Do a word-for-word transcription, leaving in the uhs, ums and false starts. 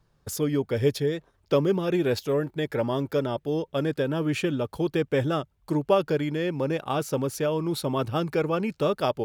રસોઈયો કહે છે, તમે મારી રેસ્ટોરન્ટને ક્રમાંકન આપો અને તેના વિશે લખો તે પહેલાં કૃપા કરીને મને આ સમસ્યાઓનું સમાધાન કરવાની તક આપો.